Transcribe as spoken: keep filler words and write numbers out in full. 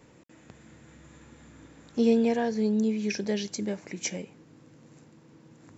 я ни разу не вижу даже тебя включай